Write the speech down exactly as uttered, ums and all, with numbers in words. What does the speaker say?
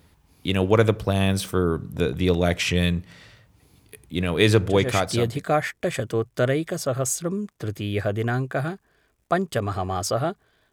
you know, what are the plans for the, the election? You know, is a boycott something? षष्ट्यधिकाष्टशतोत्तरैकसहस्रं तृतीयः दिनाङ्कः पञ्चमः मासः